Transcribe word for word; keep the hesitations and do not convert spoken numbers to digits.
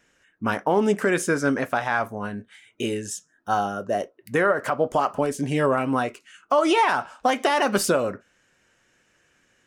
My only criticism, if I have one, is uh, that there are a couple plot points in here where I'm like, oh yeah, like that episode.